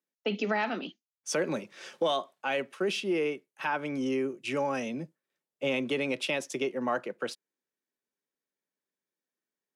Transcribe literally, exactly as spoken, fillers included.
Thank you for having me. Certainly. Well, I appreciate having you join and getting a chance to get your market perspective.